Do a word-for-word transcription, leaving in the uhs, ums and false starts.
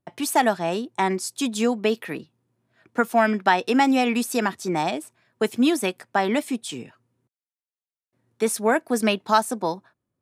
La Puce à l'Oreille and Studio Bakery, performed by Emmanuel Lucier Martinez with music by Le Futur. This work was made possible